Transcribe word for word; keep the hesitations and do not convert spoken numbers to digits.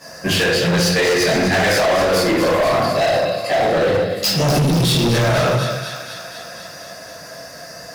and shifts into space, and I guess all of those people fall into that category. I think we should have